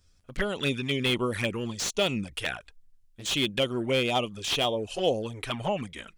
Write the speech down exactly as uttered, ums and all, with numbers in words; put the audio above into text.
Apparently the new neighbor had only stunned the cat, and she had dug her way out of the shallow hole and come home again.